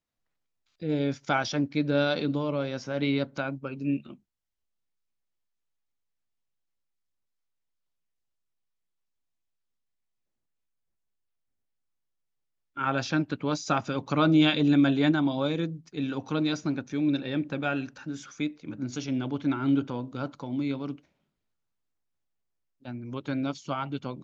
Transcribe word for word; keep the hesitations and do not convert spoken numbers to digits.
آه، فعشان كده إدارة يسارية بتاعت بايدن. علشان تتوسع في أوكرانيا اللي مليانة موارد، اللي أوكرانيا أصلا كانت في يوم من الأيام تابعة للاتحاد السوفيتي. ما تنساش إن بوتين عنده توجهات قومية برضه. يعني بوتين نفسه عنده توجه.